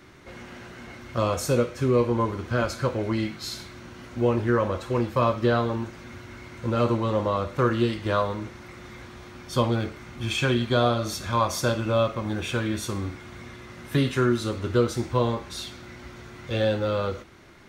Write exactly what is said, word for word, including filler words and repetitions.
Uh, set up two of them over the past couple weeks. One here on my twenty-five gallon and the other one on my thirty-eight gallon. So I'm going to just show you guys how I set it up. I'm going to show you some features of the dosing pumps and uh,